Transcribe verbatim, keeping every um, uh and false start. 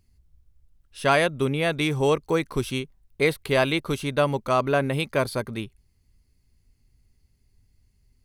ਸ਼ਾਇਦ ਦੁਨੀਆ ਦੀ ਹੋਰ ਕੋਈ ਖੁਸ਼ੀ ਇਸ ਖਿਆਲੀ ਖੁਸ਼ੀ ਦਾ ਮੁਕਾਬਲਾ ਨਹੀਂ ਕਰ ਸਕਦੀ.